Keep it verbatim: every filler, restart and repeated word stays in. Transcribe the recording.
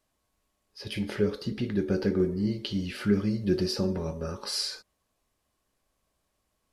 C'est une fleur typique de Patagonie qui fleurit de décembre à mars.